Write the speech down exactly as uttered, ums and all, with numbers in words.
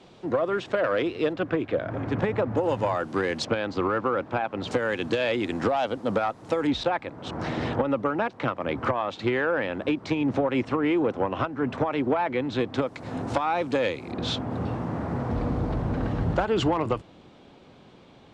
Brothers Ferry in Topeka. Topeka Boulevard Bridge spans the river at Papin's Ferry today. You can drive it in about thirty seconds. When the Burnett Company crossed here in eighteen forty-three with one hundred twenty wagons, it took five days. That is one of the